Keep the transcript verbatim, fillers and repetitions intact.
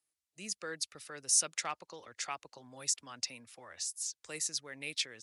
These birds prefer the subtropical or tropical moist montane forests, places where nature is